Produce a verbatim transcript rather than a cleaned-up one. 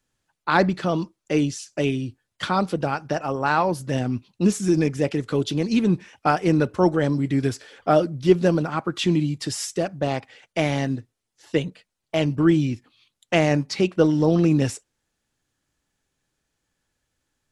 I become a, a confidant that allows them, and this is in executive coaching, and even uh, in the program we do this, uh, give them an opportunity to step back and think and breathe and take the loneliness